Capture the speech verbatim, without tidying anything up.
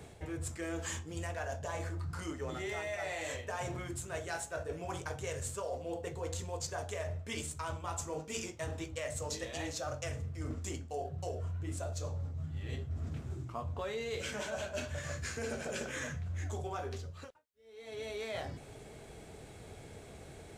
ぶつくん見ながら大福食うような感覚大仏なやつだって盛り上げるそう持ってこい気持ちだけピースアンマツロン ピーエヌディーエス そしてイニシャル エフユーティーオーオー ピーサチョかっこいいここまででしょ